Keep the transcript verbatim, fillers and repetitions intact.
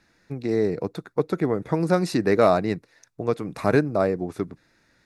게 어떻게 어떻게 보면 평상시 내가 아닌 뭔가 좀 다른 나의 모습